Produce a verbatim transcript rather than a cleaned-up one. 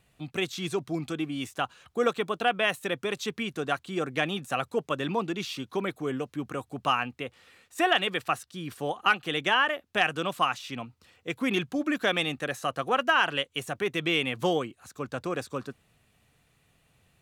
un preciso punto di vista, quello che potrebbe essere percepito da chi organizza la Coppa del Mondo di sci come quello più preoccupante. Se la neve fa schifo, anche le gare perdono fascino e quindi il pubblico è meno interessato a guardarle e sapete bene voi, ascoltatori e ascoltatori,